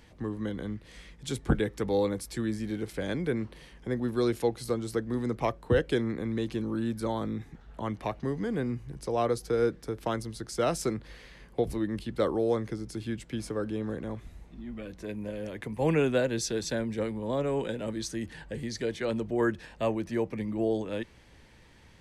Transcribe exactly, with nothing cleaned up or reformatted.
movement, and it's just predictable and it's too easy to defend. And I think we've really focused on just like moving the puck quick and, and making reads on on puck movement, and it's allowed us to to find some success, and hopefully we can keep that rolling because it's a huge piece of our game right now. You bet. And uh, a component of that is uh, Sam Gianguilano, and obviously uh, he's got you on the board uh, with the opening goal. Uh,